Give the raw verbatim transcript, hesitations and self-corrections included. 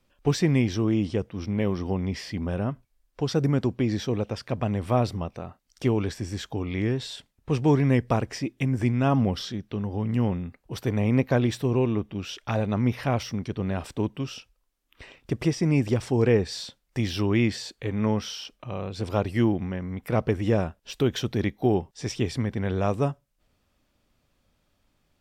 Πώς είναι η ζωή για τους νέους γονείς σήμερα, πώς αντιμετωπίζεις όλα τα σκαμπανεβάσματα και όλες τις δυσκολίες, πώς μπορεί να υπάρξει ενδυνάμωση των γονιών ώστε να είναι καλοί στο ρόλο τους αλλά να μην χάσουν και τον εαυτό τους, και ποιες είναι οι διαφορές της ζωής ενός α, ζευγαριού με μικρά παιδιά στο εξωτερικό σε σχέση με την Ελλάδα.